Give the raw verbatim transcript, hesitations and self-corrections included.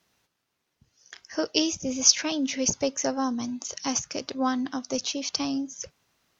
"Who is this strange who speaks of omens?" asked one of the chieftains.